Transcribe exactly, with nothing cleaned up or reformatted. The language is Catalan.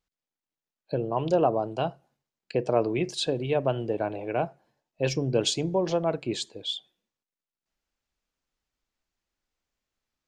El nom de la banda, que traduït seria Bandera Negra, és un dels símbols anarquistes.